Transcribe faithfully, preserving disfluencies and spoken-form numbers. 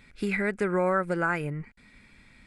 He heard the roar of a lion.